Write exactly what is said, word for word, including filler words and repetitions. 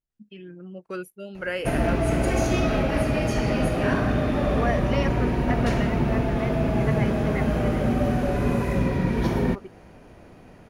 أم كلثوم رايقة أوي. وليا في الحاجات بتاعت زمان، كده زي زمان كده.